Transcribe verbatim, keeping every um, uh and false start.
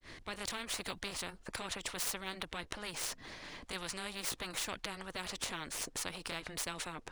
By the time she got better, the cottage was surrounded by police. There was no use being shot down without a chance, so he gave himself up.